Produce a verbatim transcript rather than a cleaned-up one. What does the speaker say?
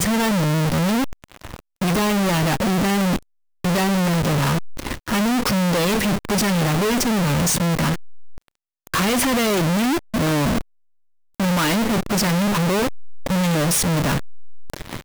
사람은 이달나라, 이달, 이달나라 하는 군대의 백부장이라고 일컬어졌습니다. 가이사랴에 있는 어, 로마의 백부장이 바로 고넬료였습니다.